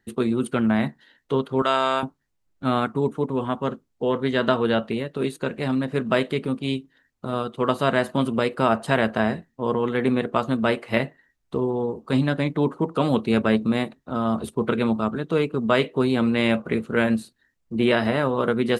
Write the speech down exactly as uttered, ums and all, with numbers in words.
इसको यूज करना है तो थोड़ा अ, टूट फूट वहाँ पर और भी ज़्यादा हो जाती है। तो इस करके हमने फिर बाइक के, क्योंकि अ, थोड़ा सा रेस्पॉन्स बाइक का अच्छा रहता है और ऑलरेडी मेरे पास में बाइक है, तो कहीं ना कहीं टूट फूट कम होती है बाइक में अ, स्कूटर के मुकाबले। तो एक बाइक को ही हमने प्रेफरेंस दिया है। और अभी जैसे